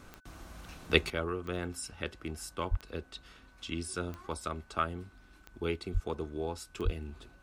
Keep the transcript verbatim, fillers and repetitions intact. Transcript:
The caravans had been stopped at Giza for some time, waiting for the wars to end.